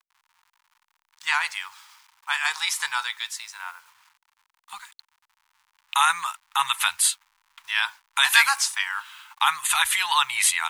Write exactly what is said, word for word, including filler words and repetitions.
Yeah, I do. I, at least another good season out of him. Okay. I'm on the fence. Yeah? I and think that's fair. I'm, I feel uneasy on